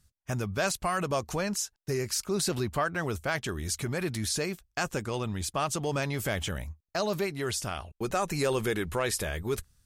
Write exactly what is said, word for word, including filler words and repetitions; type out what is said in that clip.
And the best part about Quince, they exclusively partner with factories committed to safe, ethical, and responsible manufacturing. Elevate your style without the elevated price tag with